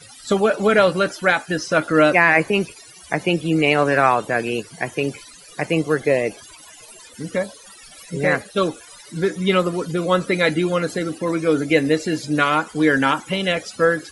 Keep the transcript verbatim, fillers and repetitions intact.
So what what else? Let's wrap this sucker up. Yeah, I think I think you nailed it all, Dougie. I think I think we're good. Okay. okay. Yeah. So the, you know the the one thing I do want to say before we go is, again, this is not we are not pain experts.